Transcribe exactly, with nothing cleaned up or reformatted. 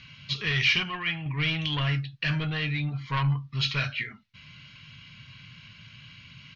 A shimmering green light emanating from the statue.